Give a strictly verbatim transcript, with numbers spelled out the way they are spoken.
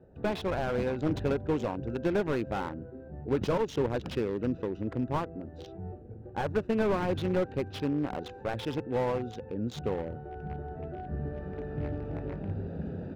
special areas until it goes on to the delivery van, which also has chilled and frozen compartments. Everything arrives in your kitchen as fresh as it was in store.